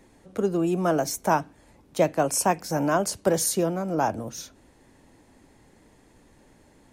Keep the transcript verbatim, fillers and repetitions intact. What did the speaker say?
Pot produir malestar, ja que els sacs anals pressionen l'anus.